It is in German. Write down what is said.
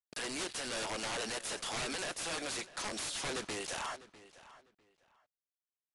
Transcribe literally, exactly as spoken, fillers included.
Trainierte neuronale Netze träumen, erzeugen sie kunstvolle Bilder.